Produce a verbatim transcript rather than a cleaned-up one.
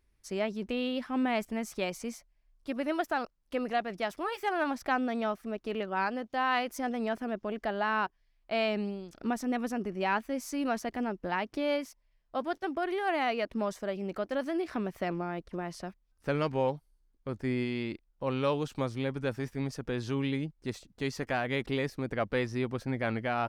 Γιατί είχαμε στενές σχέσεις και επειδή ήμασταν και μικρά παιδιά, ας πούμε, ήθελαν να μας κάνουν να νιώθουμε και λίγο άνετα. Έτσι, αν δεν νιώθαμε πολύ καλά, ε, μας ανέβαζαν τη διάθεση, μας έκαναν πλάκες. Οπότε ήταν πολύ ωραία η ατμόσφαιρα γενικότερα, δεν είχαμε θέμα εκεί μέσα. Θέλω να πω ότι ο λόγος που μας βλέπετε αυτή τη στιγμή σε πεζούλι και, και όχι σε καρέκλες με τραπέζι, όπως είναι κανονικά